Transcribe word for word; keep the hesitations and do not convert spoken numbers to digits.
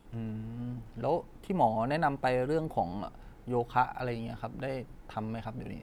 อืมแล้วที่หมอแนะนำไปเรื่องของโยคะอะไรอย่างเงี้ยครับได้ทำไหมครับเดี๋ยวนี้